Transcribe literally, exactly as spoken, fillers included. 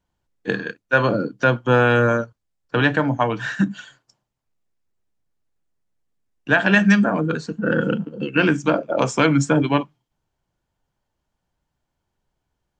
آه، طب طب آه، طب ليه كام محاولة؟ لا خلينا اتنين بقى، ولا إيش؟ آه، غلس بقى، الصغير من السهل برضه.